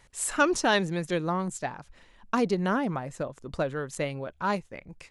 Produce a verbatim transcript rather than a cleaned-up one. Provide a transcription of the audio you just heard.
Sometimes, Mister Longstaff, I deny myself the pleasure of saying what I think.